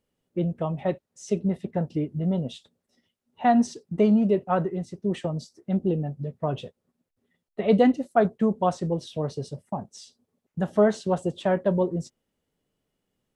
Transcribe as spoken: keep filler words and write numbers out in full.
income had significantly diminished. Hence, they needed other institutions to implement their project. They identified two possible sources of funds. The first was the charitable institution